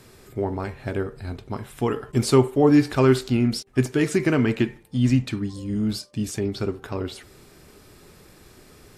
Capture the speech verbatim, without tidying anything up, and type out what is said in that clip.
for my header and my footer. And so for these color schemes, it's basically going to make it easy to reuse the same set of colors